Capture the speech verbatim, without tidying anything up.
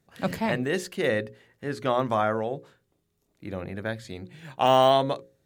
Okay. And this kid has gone viral. You don't need a vaccine. Um,